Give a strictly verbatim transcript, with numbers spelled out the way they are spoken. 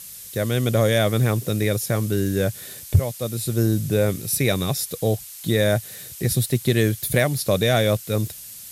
Men det har ju även hänt en del sen vi pratades vid senast. Och det som sticker ut främst då, det är ju att en